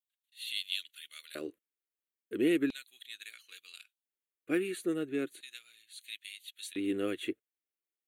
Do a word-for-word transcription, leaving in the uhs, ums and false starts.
седин прибавлял. Мебель на кухне дряхлая была. Повисла на дверце и давай скрипеть посреди ночи.